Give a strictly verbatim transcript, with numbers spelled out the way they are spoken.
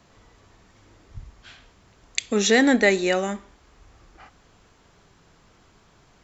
уже надоело